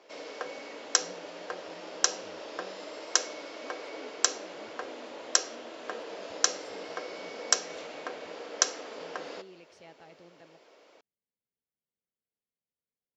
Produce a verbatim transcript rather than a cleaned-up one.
Fiiliksiä tai tuntemuksia.